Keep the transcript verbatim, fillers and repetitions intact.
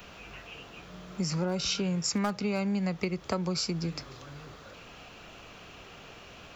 извращенец, смотри, амина перед тобой сидит